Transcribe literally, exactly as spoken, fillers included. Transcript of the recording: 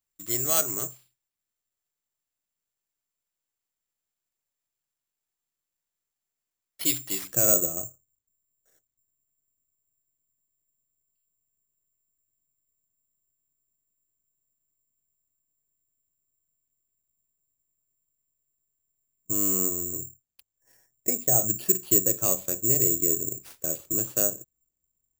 Bildiğin var mı? Tiftis, Karadağ. Hmm. Peki abi Türkiye'de kalsak nereye gezmek istersin? Mesela